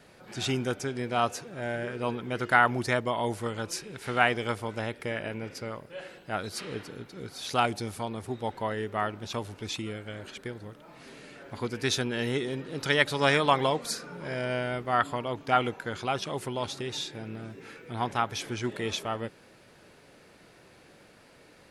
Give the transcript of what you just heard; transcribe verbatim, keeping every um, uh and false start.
Te zien dat we inderdaad uh, dan met elkaar moeten hebben over het verwijderen van de hekken en het, uh, ja, het, het, het, het sluiten van een voetbalkooi waar met zoveel plezier uh, gespeeld wordt. Maar goed, het is een, een, een traject dat al heel lang loopt, uh, waar gewoon ook duidelijk uh, geluidsoverlast is en uh, een handhavingsverzoek is waar we